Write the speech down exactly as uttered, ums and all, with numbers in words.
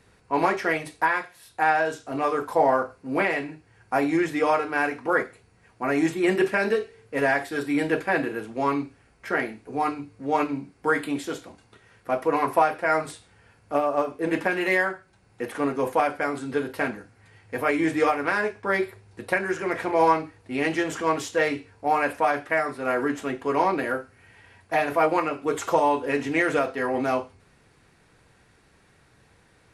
on my trains acts as another car when I use the automatic brake. When I use the independent, it acts as the independent, as one train, one one braking system. If I put on five pounds uh, of independent air, it's going to go five pounds into the tender. If I use the automatic brake, the tender is going to come on, the engine's going to stay on at five pounds that I originally put on there. And if I want to, what's called, engineers out there will know,